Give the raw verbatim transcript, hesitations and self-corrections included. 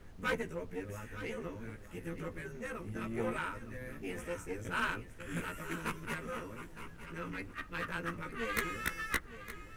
Vai ter tropeiro lá, tá eu não, que tem um tropeiro não, tá piorado. Isso é cesar, não tá tomando não, não, mas, mas tá dando pra comer.